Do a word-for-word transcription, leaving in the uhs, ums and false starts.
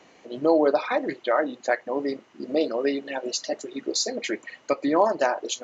and you know where the hydrogens are. You in fact know they, you may know they even have this tetrahedral symmetry. But beyond that, there's